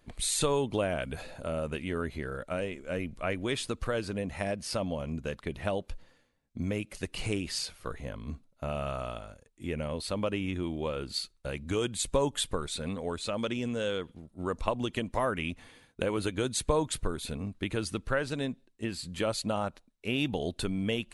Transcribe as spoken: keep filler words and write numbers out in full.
so glad uh, that you're here. I, I, I wish the president had someone that could help make the case for him. Uh, you know, somebody who was a good spokesperson, or somebody in the Republican Party that was a good spokesperson, because the president is just not able to make